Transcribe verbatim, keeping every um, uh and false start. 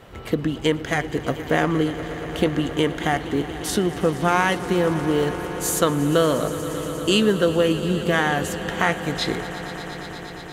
could be impacted, a family can be impacted, to provide them with some love. Even the way you guys package it